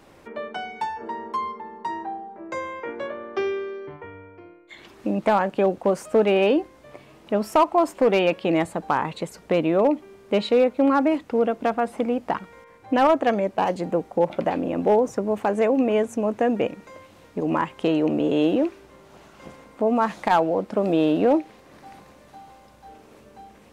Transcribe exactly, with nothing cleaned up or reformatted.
Então, aqui eu costurei, eu só costurei aqui nessa parte superior, deixei aqui uma abertura para facilitar. Na outra metade do corpo da minha bolsa, eu vou fazer o mesmo também. Eu marquei o meio, vou marcar o outro meio.